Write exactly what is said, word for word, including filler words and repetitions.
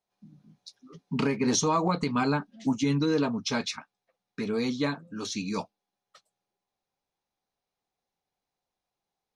Regresó a Guatemala huyendo de la muchacha, pero ella lo siguió.